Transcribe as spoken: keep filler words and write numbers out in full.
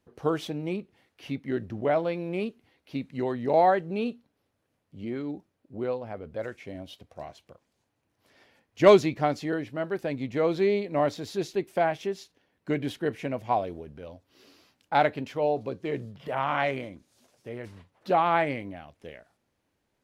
person neat, keep your dwelling neat, keep your yard neat, you will have a better chance to prosper. Josie, concierge member. Thank you, Josie. Narcissistic fascist. Good description of Hollywood, Bill. Out of control, but they're dying. They are dying out there.